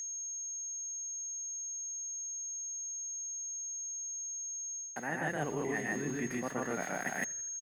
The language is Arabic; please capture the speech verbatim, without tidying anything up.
انا عايز اقول يعني بيتفرج